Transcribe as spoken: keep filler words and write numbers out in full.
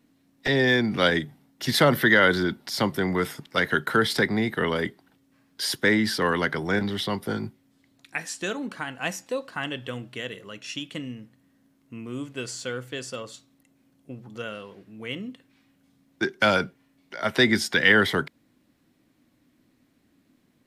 And like he's trying to figure out, is it something with like her curse technique or like space or like a lens or something? I still don't kind I still kind of don't get it. Like she can move the surface of the wind? Uh I think it's the air circuit.